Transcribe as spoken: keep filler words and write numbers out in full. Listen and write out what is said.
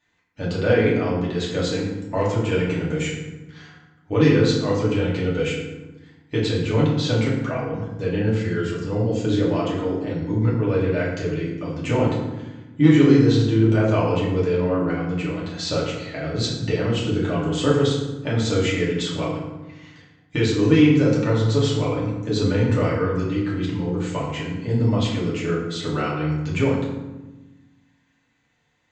and today I'll be discussing arthrogenic inhibition. What is arthrogenic inhibition? It's a joint-centric problem that interferes with normal physiological and movement-related activity of the joint. Usually this is due to pathology within or around the joint, such as damage to the chondral surface and associated swelling. It is believed that the presence of swelling is a main driver of the decreased motor function in the musculature surrounding the joint.